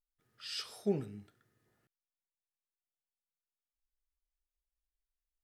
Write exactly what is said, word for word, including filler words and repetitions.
schoenen